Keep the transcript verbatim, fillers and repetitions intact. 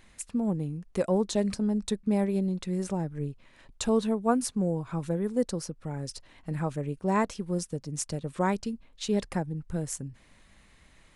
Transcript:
Next morning the old gentleman took Marian into his library, told her once more how very little surprised, and how very glad he was that instead of writing she had come in person.